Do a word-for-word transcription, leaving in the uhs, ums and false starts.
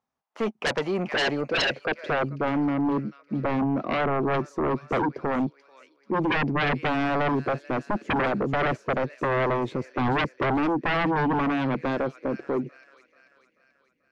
cikket, egy interjút veled kapcsolatban, amiben arról volt szó, hogy te itthon ügyvéd voltál, elutaztál Szicíliába, beleszerettél, és aztán jöttél, mentél, még nem elhatároztad, hogy